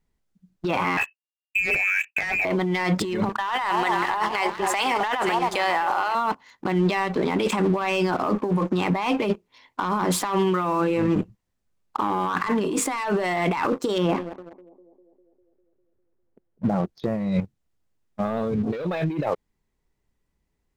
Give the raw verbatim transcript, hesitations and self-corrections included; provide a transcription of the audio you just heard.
Dạ. Tại mình, ờ, chiều hôm đó là mình ở ngày sáng hôm đó là mình chơi ở mình cho tụi nhỏ đi tham quan ở khu vực nhà bác đi. Ờ, xong rồi, ừm, ờ, anh nghĩ sao về đảo chè? Đảo chè. Ờ, nếu mà em đi đảo